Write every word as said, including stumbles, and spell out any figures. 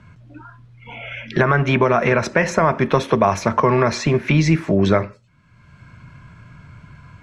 La mandibola era spessa ma piuttosto bassa, con una sinfisi fusa.